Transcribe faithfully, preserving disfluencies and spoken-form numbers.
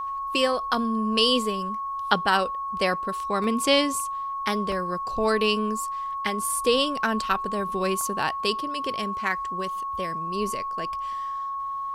feel amazing about their performances and their recordings and staying on top of their voice so that they can make an impact with their music. Like,